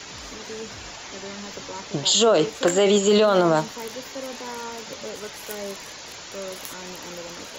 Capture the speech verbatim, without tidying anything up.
Джой, позови Зеленого.